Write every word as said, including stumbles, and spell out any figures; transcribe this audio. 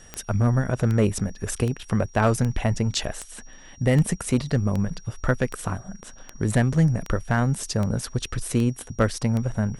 A murmur of amazement escaped from a thousand panting chests. Then succeeded a moment of perfect silence, resembling that profound stillness which precedes the bursting of a thunder.